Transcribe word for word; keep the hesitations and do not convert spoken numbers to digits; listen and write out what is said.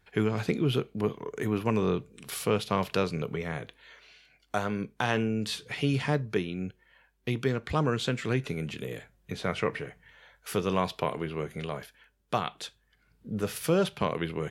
who I think it was a, he was one of the first half dozen that we had, um, and he had been he'd been a plumber and central heating engineer in South Shropshire for the last part of his working life, but the first part of his working